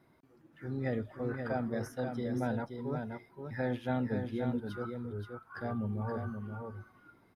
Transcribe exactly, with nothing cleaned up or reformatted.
By'umwihariko Rukamba yasabye Imana ko iha Jean de Dieu Mucyo kuruhuka mu mahoro.